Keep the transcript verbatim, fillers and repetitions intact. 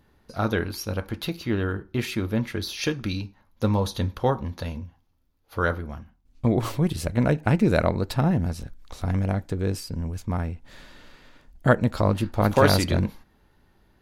others that a particular issue of interest should be the most important thing for everyone. Oh, wait a second. I, I do that all the time as a climate activist and with my art and ecology podcast. Of course you do. And